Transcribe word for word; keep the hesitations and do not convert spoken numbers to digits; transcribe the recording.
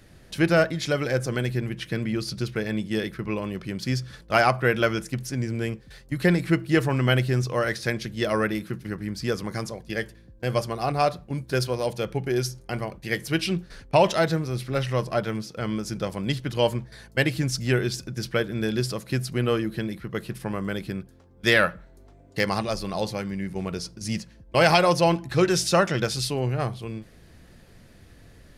Twitter, each level adds a mannequin which can be used to display any gear equipable on your P M Cs. Drei Upgrade-Levels gibt es in diesem Ding. You can equip gear from the mannequins or exchange the gear already equipped with your P M C. Also man kann es auch direkt, ne, was man anhat und das, was auf der Puppe ist, einfach direkt switchen. Pouch-Items und Splash-Clouds-Items ähm, sind davon nicht betroffen. Mannequins gear is displayed in the list of kits window. You can equip a kit from a mannequin there. Okay, man hat also ein Auswahlmenü, wo man das sieht. Neue Hideout-Zone, Cultist Circle. Das ist so, ja, so ein